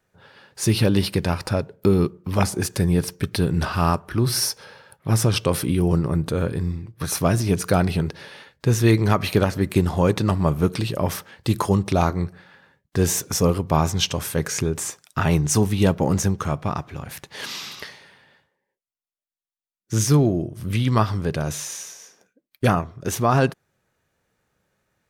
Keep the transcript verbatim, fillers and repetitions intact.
sicherlich gedacht hat, äh, was ist denn jetzt bitte ein H plus Wasserstoffion und äh, in, das weiß ich jetzt gar nicht. Und deswegen habe ich gedacht, wir gehen heute nochmal wirklich auf die Grundlagen des Säurebasenstoffwechsels ein, so wie er bei uns im Körper abläuft. So, wie machen wir das? Ja, es war halt